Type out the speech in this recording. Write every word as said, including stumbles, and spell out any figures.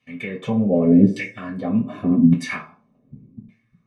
嘅中和你食晏飲下午茶